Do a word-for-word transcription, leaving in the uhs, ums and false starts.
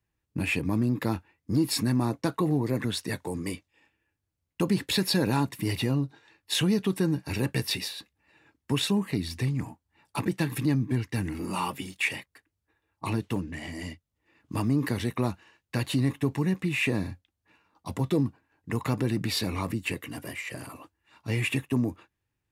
Naše maminka nic nemá takovou radost jako my. To bych přece rád věděl, co je to ten repecis. Poslouchej, Zdeňo, aby tak v něm byl ten lávíček. Ale to ne. Maminka řekla, tatínek to podepíše. A potom do kabely by se lávíček nevešel. A ještě k tomu